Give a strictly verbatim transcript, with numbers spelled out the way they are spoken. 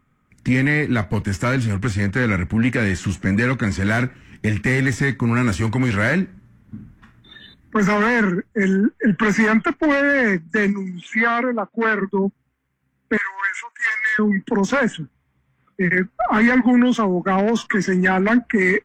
¿Tiene la potestad del señor presidente de la República de suspender o cancelar el T L C con una nación como Israel? Pues a ver, el, el presidente puede denunciar el acuerdo, pero eso tiene un proceso. Eh, hay algunos abogados que señalan que